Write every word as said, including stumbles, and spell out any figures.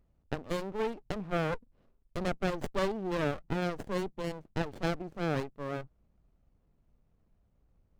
I'm angry and hurt, and if I stay here and I say things, I shall be sorry for.